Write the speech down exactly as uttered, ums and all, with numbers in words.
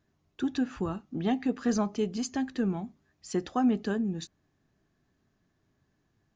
Toutefois, bien que présentées distinctement, ces trois méthodes ne sont